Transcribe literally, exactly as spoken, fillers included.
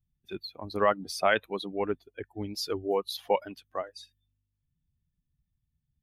on the rugby side was awarded a Queen's Awards for Enterprise.